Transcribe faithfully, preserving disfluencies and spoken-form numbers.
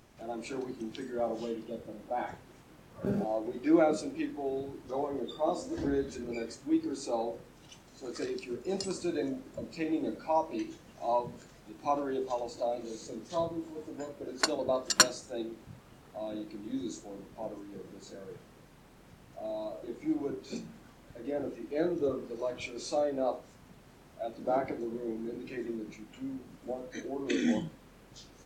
and I'm sure we can figure out a way to get them back. Uh, we do have some people going across the bridge in the next week or so. So I'd say if you're interested in obtaining a copy of the Pottery of Palestine, there's some problems with the book, but it's still about the best thing uh, you can use for the pottery of this area. Uh, if you would, again, at the end of the lecture, sign up at the back of the room indicating that you do want to order a book,